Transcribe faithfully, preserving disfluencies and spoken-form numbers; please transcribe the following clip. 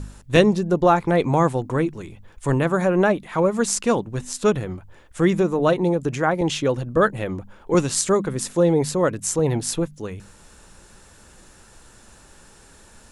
Then did the Black Knight marvel greatly, for never had a knight, however skilled, withstood him, for either the lightning of the dragon's shield had burnt him, or the stroke of his flaming sword had slain him swiftly.